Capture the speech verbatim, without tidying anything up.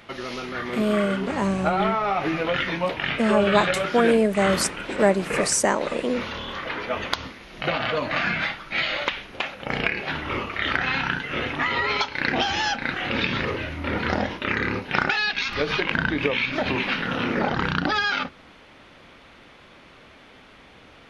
And um, we have about twenty of those ready for selling. Let's take the job.